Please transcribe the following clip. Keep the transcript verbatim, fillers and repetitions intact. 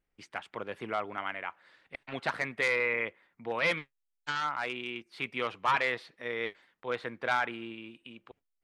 por decirlo de alguna manera. Hay mucha gente bohemia, hay sitios, bares, eh, puedes entrar y, y